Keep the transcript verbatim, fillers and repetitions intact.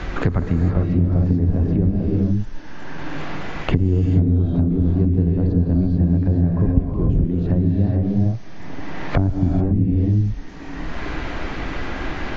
que participación, celebración. Queridos amigos también oyentes de la Santa Misa en la cadena COPE, que os unís a ella, paz y bien.